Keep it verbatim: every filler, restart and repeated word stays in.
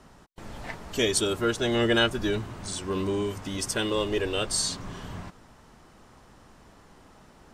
Okay, so the first thing we're going to have to do is remove these ten millimeter nuts.